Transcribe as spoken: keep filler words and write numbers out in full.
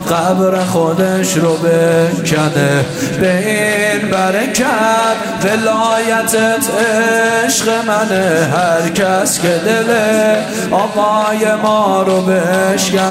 قبر خودش رو بکنه به این برکت ولایتت عشق منه. هر کس که دل آقای ما رو بشکنه